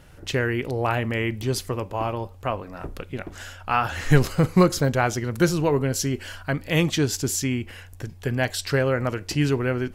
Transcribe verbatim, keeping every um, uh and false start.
cherry limeade just for the bottle. Probably not, but you know, uh, it looks fantastic. And if this is what we're going to see, I'm anxious to see the, the next trailer, another teaser, whatever